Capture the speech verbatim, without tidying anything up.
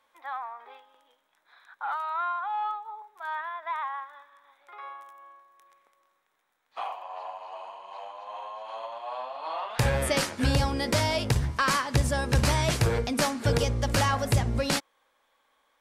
Only all my life. Oh. Take me on a date, I deserve a bait, and don't forget the flowers every